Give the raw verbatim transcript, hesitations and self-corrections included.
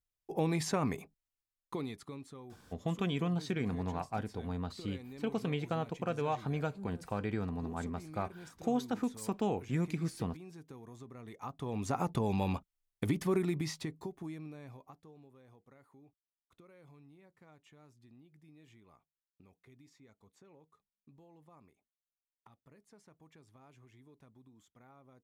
only saw me.本当にいろんな種類のものがあると思いますし、それこそ身近なところでは歯磨き粉に使われるようなものもありますが、こうしたフッ素と有機フッ素のvytvorili by ste kopu jemného atómového prachu, ktorého nejaká časť nikdy nežila, no kedysi ako celok bol vami. A predsa sa počas vášho života budú správať